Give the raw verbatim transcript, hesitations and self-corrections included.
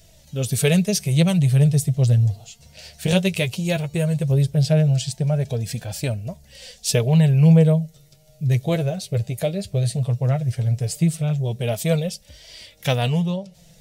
los diferentes que llevan diferentes tipos de nudos. Fíjate que aquí ya rápidamente podéis pensar en un sistema de codificación, ¿no? Según el número de cuerdas verticales puedes incorporar diferentes cifras u operaciones. Cada nudo